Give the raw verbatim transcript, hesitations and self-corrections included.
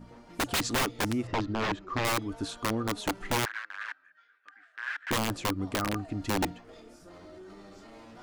He keeps locked beneath his nose, curled with the scorn of superior enlightenment. But before he could answer, McGowan continued.